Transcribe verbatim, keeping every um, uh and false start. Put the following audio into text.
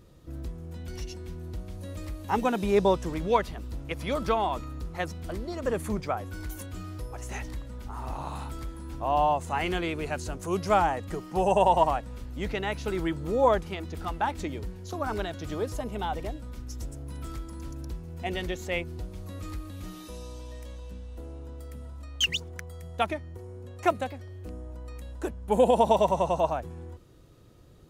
I'm gonna be able to reward him. If your dog has a little bit of food drive, what is that? Oh, oh, finally we have some food drive, good boy. You can actually reward him to come back to you. So what I'm gonna have to do is send him out again, and then just say, Tucker, come Tucker, good boy.